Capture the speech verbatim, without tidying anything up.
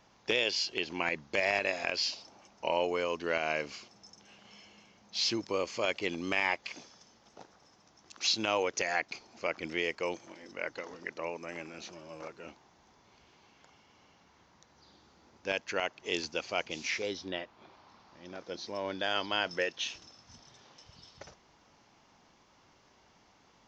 This is my badass all-wheel drive super fucking Mack snow attack fucking vehicle. Let me back up and get the whole thing in this motherfucker. That truck is the fucking Shiznet. Ain't nothing slowing down my bitch.